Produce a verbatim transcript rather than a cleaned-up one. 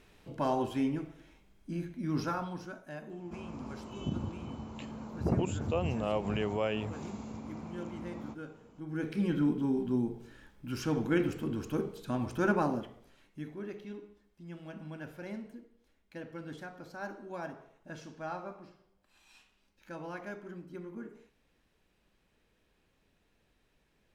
o pauzinho и, и usamos uh, o linho, mas todo linho. Устанавливай. E punha ali dentro do, do buraquinho do, do, do, do sabogueiro, dos do, do, chamamos toura-balas. E depois aquilo tinha uma, uma na frente, que era para deixar passar o ar. Assoprávamos, ficava lá, depois metíamos a coisa.